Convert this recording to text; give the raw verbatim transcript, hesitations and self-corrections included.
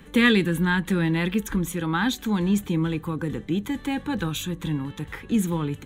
Hteli da znate o energetskom siromaštvu, niste imali koga da pitate, pa došao je trenutak. Izvolite.